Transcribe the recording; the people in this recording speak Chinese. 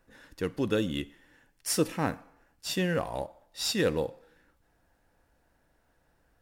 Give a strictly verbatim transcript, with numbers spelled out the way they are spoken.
就是不得以刺探、侵扰、泄露